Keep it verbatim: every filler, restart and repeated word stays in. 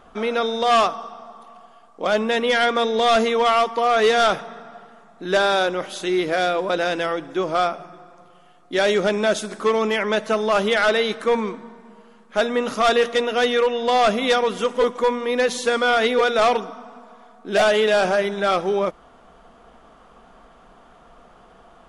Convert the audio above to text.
من الله وأن نعم الله وعطاياه لا نحصيها ولا نعدها. يا أيها الناس اذكروا نعمة الله عليكم، هل من خالق غير الله يرزقكم من السماء والأرض؟ لا إله إلا هو.